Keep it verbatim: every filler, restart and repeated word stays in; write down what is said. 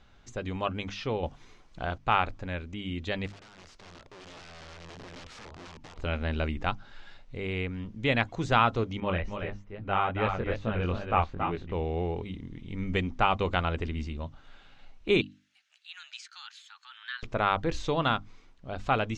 di un morning show, eh, partner di Jennifer Aniston nella vita, e viene accusato di molestie, molestie da, da diverse persone dello staff di questo inventato canale televisivo, e in un discorso con un'altra persona eh, fa la distinzione